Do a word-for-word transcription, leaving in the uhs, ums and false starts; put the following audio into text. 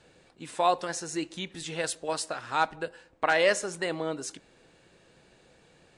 E faltam essas equipes de resposta rápida para essas demandas que